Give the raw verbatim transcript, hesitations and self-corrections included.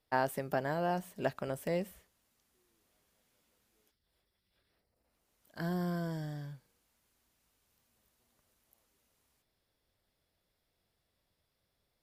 Las empanadas, ¿las conoces? Ah,